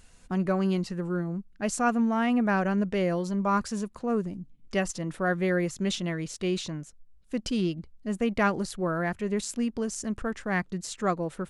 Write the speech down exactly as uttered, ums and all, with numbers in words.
On going into the room, I saw them lying about on the bales and boxes of clothing, destined for our various missionary stations, fatigued, as they doubtless were after their sleepless and protracted struggle for